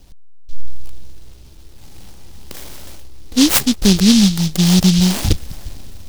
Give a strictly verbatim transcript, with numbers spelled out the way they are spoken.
Песни Полины Гагариной.